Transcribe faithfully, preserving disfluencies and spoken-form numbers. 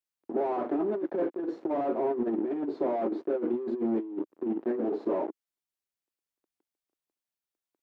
block. I'm going to cut this slot on the bandsaw instead of using the, the table saw.